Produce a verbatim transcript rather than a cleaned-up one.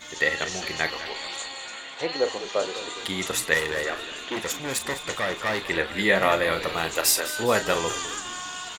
ja tehdä munkin näkökulmasta. Kiitos teille ja kiitos myös totta kai kaikille vieraille, joita mä en tässä luetellut.